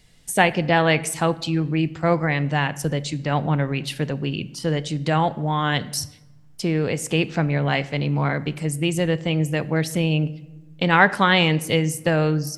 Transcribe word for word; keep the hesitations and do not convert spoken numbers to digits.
psychedelics helped you reprogram that so that you don't want to reach for the weed, so that you don't want to escape from your life anymore, because these are the things that we're seeing in our clients is those